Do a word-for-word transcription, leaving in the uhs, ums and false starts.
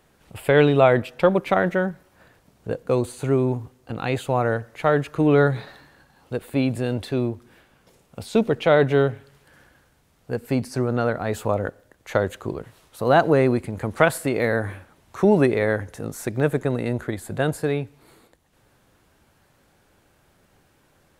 a fairly large turbocharger that goes through an ice water charge cooler that feeds into a supercharger that feeds through another ice water charge cooler. So that way we can compress the air, cool the air to significantly increase the density.